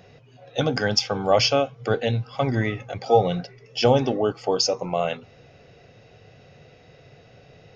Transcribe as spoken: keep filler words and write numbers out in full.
Immigrants from Russia, Britain, Hungary and Poland joined the workforce at the mine.